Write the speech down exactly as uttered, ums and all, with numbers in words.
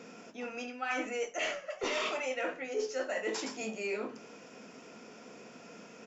You minimize it, put it in the fridge just like the tricky game.